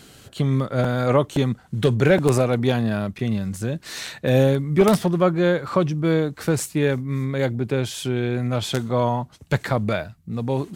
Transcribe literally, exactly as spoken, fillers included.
takim rokiem dobrego zarabiania pieniędzy. Biorąc pod uwagę choćby kwestię jakby też naszego P K B, no bo